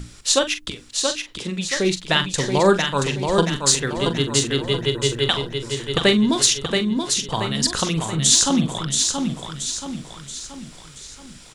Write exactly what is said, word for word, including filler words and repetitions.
Such gifts such can be traced back to large publics that are limited, but they must, but they must upon as coming from someone, someone, someone, someone.